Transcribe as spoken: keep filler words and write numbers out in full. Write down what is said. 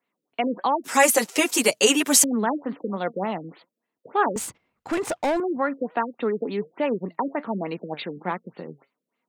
And it's all priced at fifty to eighty percent less than similar brands. Plus, Quince only works with factories that use safe and ethical manufacturing practices.